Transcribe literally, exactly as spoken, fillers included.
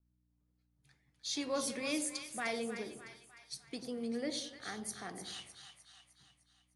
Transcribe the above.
She was raised bilingual, speaking English and Spanish.